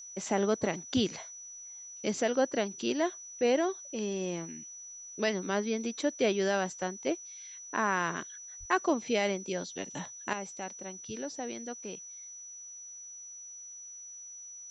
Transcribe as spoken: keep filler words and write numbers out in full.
es algo tranquila. Es algo tranquila, pero eh, bueno, más bien dicho, te ayuda bastante a, a confiar en Dios, ¿verdad? A estar tranquilo sabiendo que